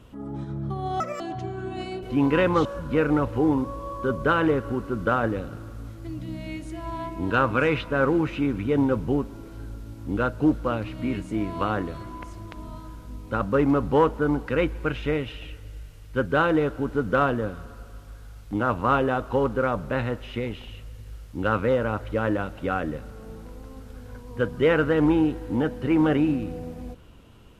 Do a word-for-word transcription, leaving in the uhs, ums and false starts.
Tingrema gherna fund, tădale cu tădalea, nga vreșta rușii vien but, nga cupa șpirții valea. Ta băi mă botăn cret părșeș, tădale cu tădalea, nga valea codra behet șeș, nga vera fialea fialea. Të derdhemi në trimëri,